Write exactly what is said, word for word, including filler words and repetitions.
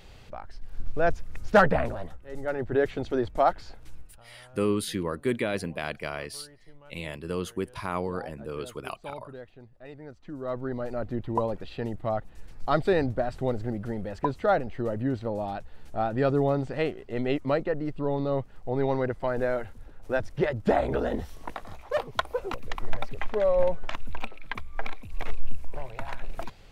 box. Let's start dangling. Aiden, got any predictions for these pucks? Those who are good guys and bad guys, and those with power and those without power. Prediction. Anything that's too rubbery might not do too well, like the shinny puck. I'm saying best one is going to be Green Biscuit. It's tried and true. I've used it a lot. Uh, the other ones, hey, it may, might get dethroned though. Only one way to find out. Let's get dangling. Green Biscuit Pro. Oh yeah.